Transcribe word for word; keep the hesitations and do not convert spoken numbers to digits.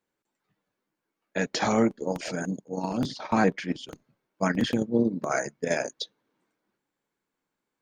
A third offence was high treason, punishable by death.